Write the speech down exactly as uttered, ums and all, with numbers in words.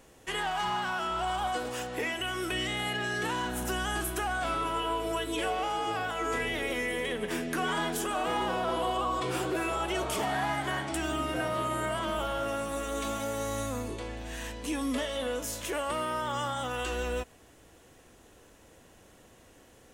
Strong.